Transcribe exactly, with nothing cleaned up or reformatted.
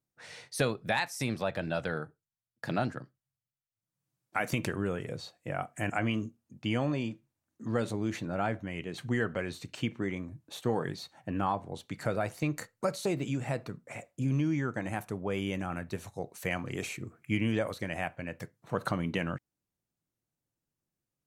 So that seems like another conundrum. I think it really is. Yeah. And I mean, the only resolution that I've made is weird, but is to keep reading stories and novels, because I think, let's say that you had to, you knew you were going to have to weigh in on a difficult family issue. You knew that was going to happen at the forthcoming dinner.